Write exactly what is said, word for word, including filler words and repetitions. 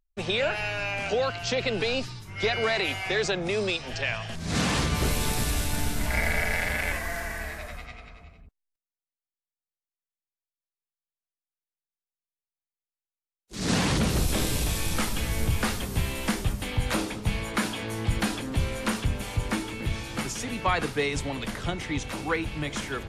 Here, pork, chicken, beef, get ready. There's a new meat in town. The city by the bay is one of the country's great mixture of